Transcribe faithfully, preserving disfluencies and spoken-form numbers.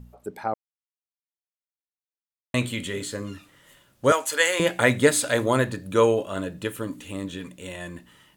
the power. Thank you, Jason. Well, today I guess I wanted to go on a different tangent and